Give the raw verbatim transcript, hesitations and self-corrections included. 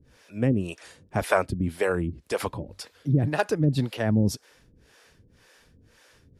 many have found to be very difficult. Yeah, not to mention camels.